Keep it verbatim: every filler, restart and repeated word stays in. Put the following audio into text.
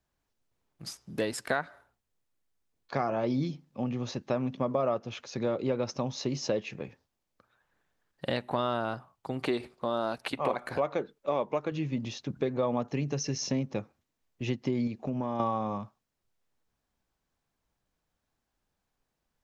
Uns dez k. Cara, aí onde você tá é muito mais barato. Acho que você ga- ia gastar uns seis, sete, velho. É, com a. Com o quê? Com a que Ó, placa? placa, ó, placa de vídeo, se tu pegar uma trinta sessenta G T I com uma